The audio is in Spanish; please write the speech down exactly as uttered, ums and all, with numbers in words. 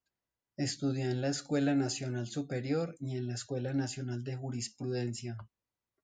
Estudió en la Escuela Nacional Superior y en la Escuela Nacional de Jurisprudencia.